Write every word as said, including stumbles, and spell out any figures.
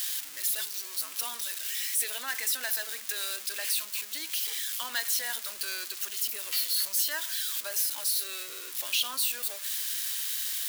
on espère vous entendre. C'est vraiment la question de la fabrique de, de l'action publique en matière donc, de, de politique des ressources foncières. On va en se penchant sur